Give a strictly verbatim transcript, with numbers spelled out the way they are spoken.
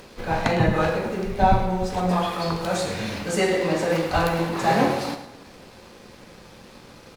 Kā energoefektivitāte būs labāka un kas tas ietekmēs arī, arī cenu.